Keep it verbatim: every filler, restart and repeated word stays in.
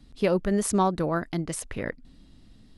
He opened the small door and disappeared.